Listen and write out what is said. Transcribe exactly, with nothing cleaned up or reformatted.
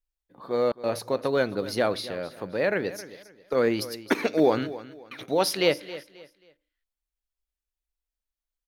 Х э, Скотта Лэнга взялся ФБРовец, то есть он после